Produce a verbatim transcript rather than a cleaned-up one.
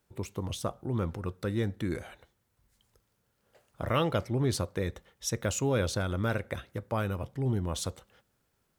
tutustumassa lumenpudottajien työhön. Rankat lumisateet sekä suojasäällä märkä ja painavat lumimassat